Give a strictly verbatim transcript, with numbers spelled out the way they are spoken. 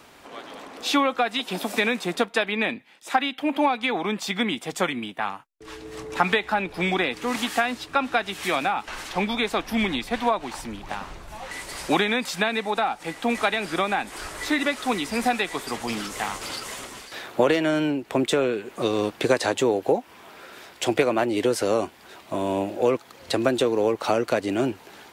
시월까지 계속되는 제첩잡이는 살이 통통하게 오른 지금이 제철입니다. 담백한 국물에 쫄깃한 식감까지 뛰어나 전국에서 주문이 쇄도하고 있습니다. 올해는 지난해보다 백 톤가량 늘어난 칠백 톤이 생산될 것으로 보입니다. 올해는 봄철 어, 비가 자주 오고 종폐가 많이 일어서 어, 올 전반적으로 올 가을까지는